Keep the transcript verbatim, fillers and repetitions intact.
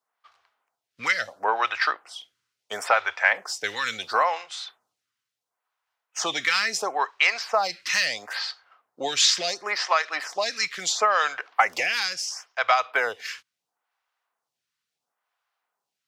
Where? Where were the troops? Inside the tanks? They weren't in the drones. So the guys that were inside tanks were slightly, slightly, slightly concerned, I guess, about their